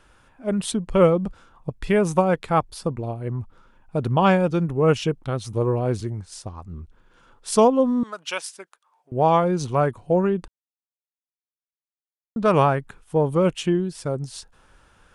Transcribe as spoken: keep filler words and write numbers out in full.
and superb appears thy cap sublime, admired and worshipped as the rising sun, solemn, majestic, wise like horrid, and alike for virtue, sense,